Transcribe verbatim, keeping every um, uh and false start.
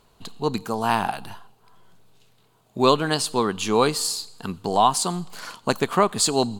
will be glad. Wilderness will rejoice and blossom like the crocus. It will